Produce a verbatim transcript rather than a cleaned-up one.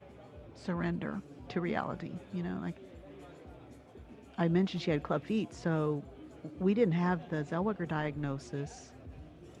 surrender to reality. You know, like I mentioned, she had club feet, so we didn't have the Zellweger diagnosis